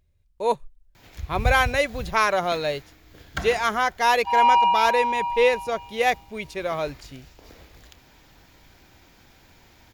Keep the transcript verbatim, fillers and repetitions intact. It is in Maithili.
ओह, हमरा नहि बुझा रहल अछि जे अहाँ कार्यक्रमक बारेमे फेरसँ किएक पूछि रहल छी।